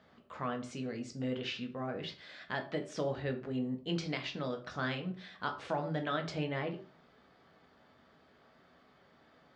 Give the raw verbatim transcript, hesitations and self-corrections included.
crime series Murder, She Wrote uh, that saw her win international acclaim uh, from the nineteen eighties.